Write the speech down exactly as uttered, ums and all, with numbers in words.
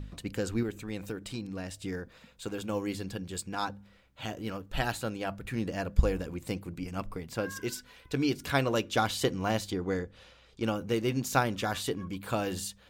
because we were three and thirteen last year, so there's no reason to just not ha- you know pass on the opportunity to add a player that we think would be an upgrade. So it's it's to me it's kind of like Josh Sitton last year, where you know they, they didn't sign Josh Sitton because